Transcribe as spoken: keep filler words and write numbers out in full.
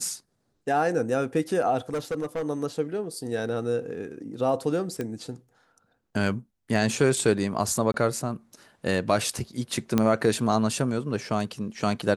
Ya aynen. Ya peki arkadaşlarına falan anlaşabiliyor musun? Yani hani e, rahat oluyor mu senin için? Ee, Yani şöyle söyleyeyim, aslına bakarsan e, baştaki ilk çıktığım ev arkadaşımla anlaşamıyordum da şu anki şu ankiler